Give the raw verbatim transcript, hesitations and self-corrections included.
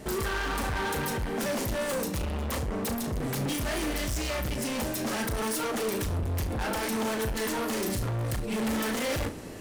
If I even see everything, I go so big. I buy you one of the movies. You know my name.